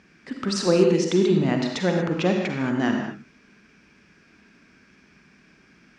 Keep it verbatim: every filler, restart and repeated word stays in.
Could persuade this duty man to turn the projector on them.